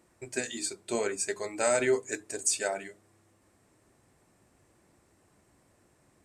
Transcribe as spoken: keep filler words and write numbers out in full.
I settori secondario e terziario.